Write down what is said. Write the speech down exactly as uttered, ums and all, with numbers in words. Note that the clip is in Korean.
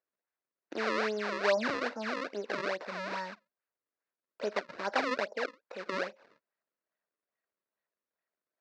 이 영웅도서는 읽으면 정말 되게 가감되고 되게